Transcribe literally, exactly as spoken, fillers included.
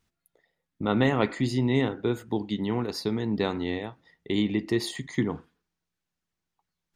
Ma mère a cuisiné un bœuf bourguignon la semaine dernière et il était succulent.